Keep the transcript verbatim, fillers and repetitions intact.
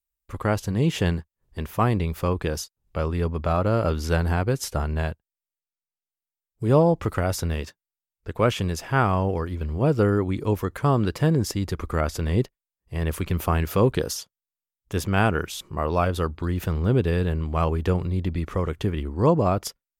Procrastination and Finding Focus by Leo Babauta of zen habits dot net. We all procrastinate. The question is how, or even whether, we overcome the tendency to procrastinate and if we can find focus. This matters. Our lives are brief and limited, and while we don't need to be productivity robots,